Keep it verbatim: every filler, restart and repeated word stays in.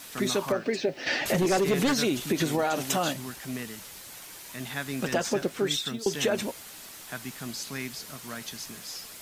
precept by precept, and you got to get busy because we're out of time. You were committed, and having but been that's what the first seal judgment have become slaves of righteousness.